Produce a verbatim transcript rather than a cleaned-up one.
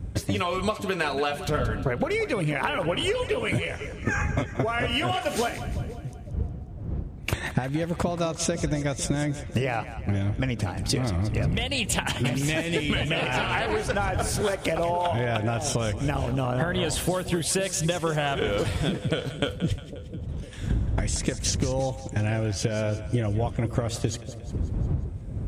You know, it must have been that left turn. Right. What are you doing here? I don't know. What are you doing here? Why are you on the plane? Have you ever called out sick and then got snagged? Yeah. yeah. Many times. Yes. Oh, okay. yeah. Many times. Many, many times. I was not slick at all. Yeah, not slick. No, no. no Hernias no. four through six never happened. I skipped school and I was, uh, you know, walking across this